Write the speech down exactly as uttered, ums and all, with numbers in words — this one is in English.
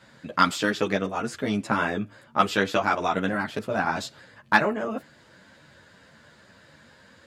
I'm sure she'll get a lot of screen time. I'm sure she'll have a lot of interactions with Ash. I don't know if